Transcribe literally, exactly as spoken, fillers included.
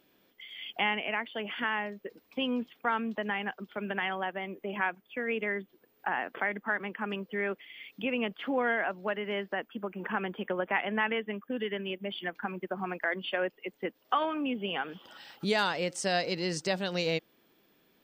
And it actually has things from the nine from the nine eleven. They have curators, uh, fire department coming through, giving a tour of what it is that people can come and take a look at. And that is included in the admission of coming to the Home and Garden Show. It's it's its own museum. Yeah, it's uh, it is definitely a